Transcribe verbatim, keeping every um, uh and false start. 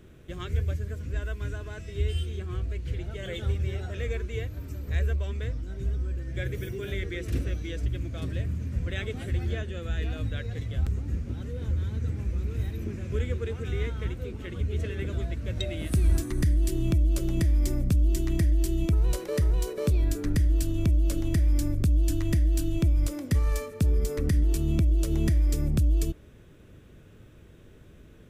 यहाँ के बसेस का सबसे ज़्यादा मज़ा बात ये है कि यहाँ पे खिड़कियाँ रहती नहीं है, भले गर्दी है एज अ बॉम्बे, गर्दी बिल्कुल नहीं है बी एस टी से बी एस टी के मुकाबले, बट यहाँ की खिड़कियाँ जो है आई लव दैट, खिड़कियाँ पूरी की पूरी खुली है, खिड़की खिड़की पीछे लेने का कोई दिक्कत ही नहीं है।